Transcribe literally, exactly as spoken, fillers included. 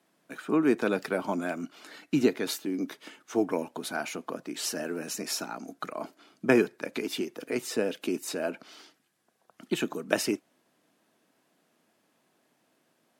meg fölvételekre, hanem igyekeztünk foglalkozásokat is szervezni számukra. Bejöttek egy héten egyszer, kétszer, és akkor beszélt.